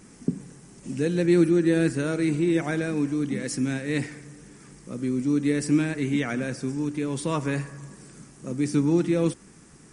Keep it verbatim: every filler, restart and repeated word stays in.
دل بوجود آثاره على وجود أسمائه، وبوجود أسمائه على ثبوت أوصافه، وبثبوت أوصافه